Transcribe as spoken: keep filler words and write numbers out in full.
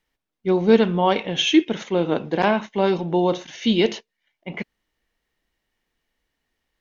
Jo wurde mei in superflugge draachfleugelboard ferfierd en krige